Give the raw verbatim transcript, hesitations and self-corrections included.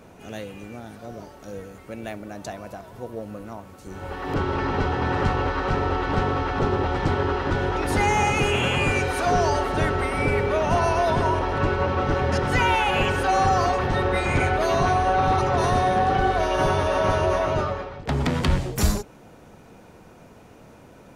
อะไรอย่างนี้มากก็แบบเออเป็นแรงบันดาลใจมาจากพวกวงเมืองนอกที